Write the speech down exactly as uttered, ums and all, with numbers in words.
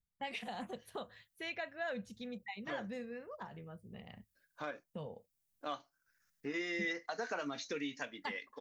だから、そう、性格は内気みたいなはい。部分はありますね。はい。そう。あ、ええあ、だからまあ一人旅で、